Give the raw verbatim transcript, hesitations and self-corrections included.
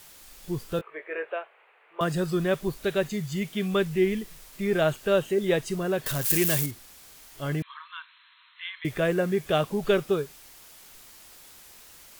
पुस्तक विक्रेता माझ्या जुन्या पुस्तकाची जी किंमत देईल ती रास्त असेल याची मला खात्री नाही आणि म्हणूनच ती विकायला मी काकू करतोय.